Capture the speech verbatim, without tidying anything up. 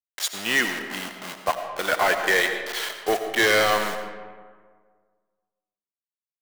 New i I P A, eller I P A. Och eh,